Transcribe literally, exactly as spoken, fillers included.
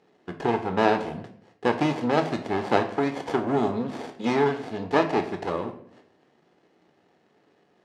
We could have imagined that these messages I preached to rooms years and decades ago